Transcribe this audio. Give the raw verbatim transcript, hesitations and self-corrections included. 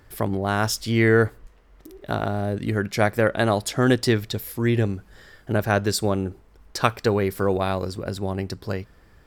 from last year. Uh, you heard a track there, An Alternative to Freedom. And I've had this one tucked away for a while as, as wanting to play.